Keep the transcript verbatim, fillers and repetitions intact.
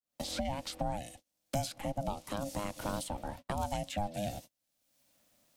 The C X three. This capable compact crossover elevates your view.